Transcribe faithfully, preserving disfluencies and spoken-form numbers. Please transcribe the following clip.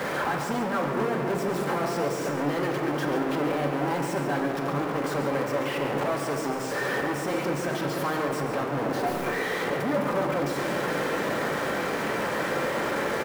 I've seen how good business process management tools can add massive value to complex organizational processes in sectors such as finance and government. If you have complex